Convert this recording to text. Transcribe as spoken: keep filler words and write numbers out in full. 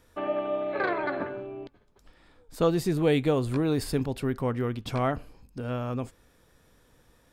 So this is where it goes. Really simple to record your guitar. Uh,